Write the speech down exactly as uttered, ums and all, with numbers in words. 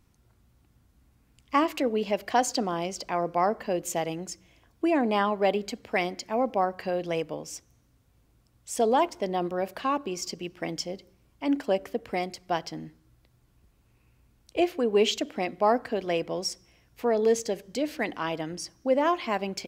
After we have customized our barcode settings, we are now ready to print our barcode labels. Select the number of copies to be printed and click the Print button. If we wish to print barcode labels for a list of different items without having to